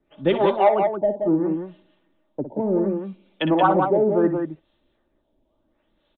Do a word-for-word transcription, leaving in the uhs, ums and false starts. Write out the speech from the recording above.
They were all accessories, a king, in the line of David,